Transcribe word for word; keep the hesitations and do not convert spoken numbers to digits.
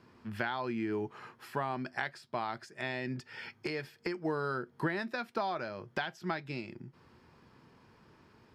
value from Xbox. And if it were Grand Theft Auto, that's my game.